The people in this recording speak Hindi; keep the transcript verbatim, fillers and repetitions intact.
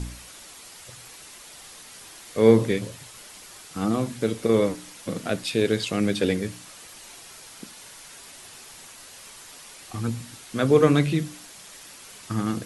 ओके। हाँ फिर तो अच्छे रेस्टोरेंट में चलेंगे। हाँ मैं बोल रहा हूँ ना कि हाँ